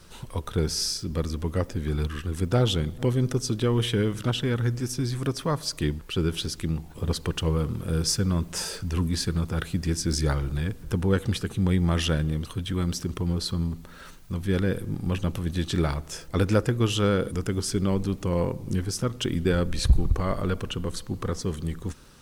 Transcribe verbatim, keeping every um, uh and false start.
Okres bardzo bogaty, wiele różnych wydarzeń. Powiem to, co działo się w naszej archidiecezji wrocławskiej. Przede wszystkim rozpocząłem synod, drugi synod archidiecezjalny. To było jakimś takim moim marzeniem. Chodziłem z tym pomysłem no wiele, można powiedzieć, lat. Ale dlatego, że do tego synodu to nie wystarczy idea biskupa, ale potrzeba współpracowników.